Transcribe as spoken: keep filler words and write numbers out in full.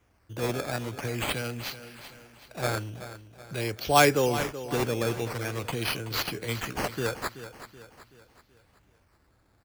data annotations, and they apply those data labels and annotations to ancient scripts.